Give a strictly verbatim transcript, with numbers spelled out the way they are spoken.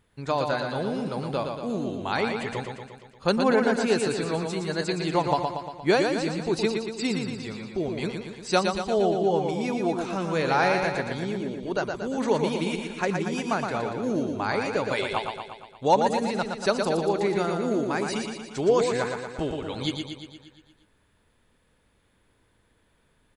罩在浓浓的雾霾之中。很多人呢借此形容今年的经济状况，远景不清，近景不明，想透过迷雾看未来，但这迷雾不但扑朔迷离，还弥漫着雾霾的味道。我们经济呢想走过这段雾霾期，着实啊不容易。